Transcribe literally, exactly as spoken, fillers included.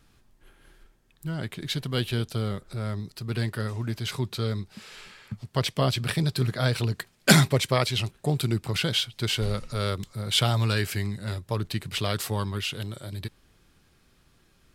Ja, ik, ik zit een beetje te, um, te bedenken hoe dit is goed. Um, participatie begint natuurlijk eigenlijk... Participatie is een continu proces tussen uh, uh, samenleving, uh, politieke besluitvormers en, en